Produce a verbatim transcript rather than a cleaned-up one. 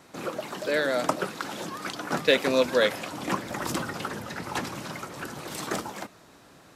They're uh, taking a little break.